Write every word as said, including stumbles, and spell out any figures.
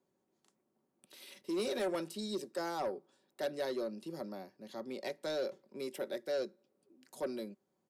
ทีนี้ในวันที่ยี่สิบเก้ากันยายนที่ผ่านมานะครับมีแอคเตอร์มี threat actor คนหนึ่ง